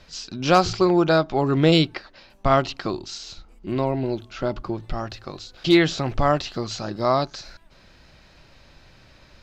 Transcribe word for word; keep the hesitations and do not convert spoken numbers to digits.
just load up or make particles, normal trapcode particles. Here's some particles I got.